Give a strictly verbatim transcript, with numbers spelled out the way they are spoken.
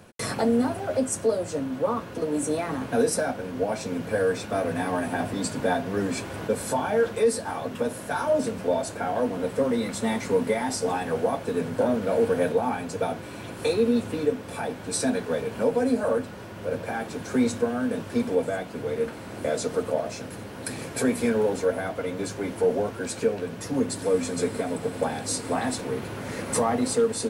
Another explosion rocked Louisiana. Now, this happened in Washington Parish, about an hour and a half east of Baton Rouge. The fire is out, but thousands lost power when the thirty inch natural gas line erupted and burned the overhead lines. About eighty feet of pipe disintegrated. Nobody hurt, but a patch of trees burned and people evacuated as a precaution. Three funerals are happening this week for workers killed in two explosions at chemical plants last week. Friday services